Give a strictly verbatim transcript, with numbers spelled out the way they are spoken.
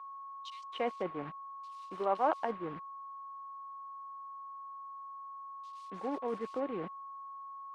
Часть один. Глава один. Гул аудитории